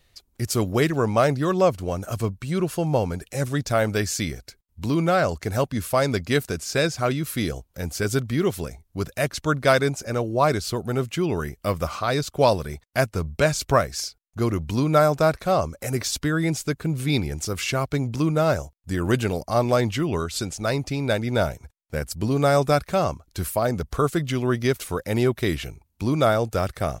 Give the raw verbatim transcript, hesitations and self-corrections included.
It's a way to remind your loved one of a beautiful moment every time they see it. Blue Nile can help you find the gift that says how you feel and says it beautifully, with expert guidance and a wide assortment of jewelry of the highest quality at the best price. Go to Blue Nile dot com and experience the convenience of shopping Blue Nile, the original online jeweler since nineteen ninety-nine. That's Blue Nile dot com to find the perfect jewelry gift for any occasion. Blue Nile dot com.